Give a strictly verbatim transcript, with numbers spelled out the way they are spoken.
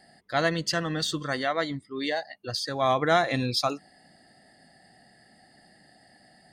Cada mitjà només subratllava i influïa la seva obra en els altres.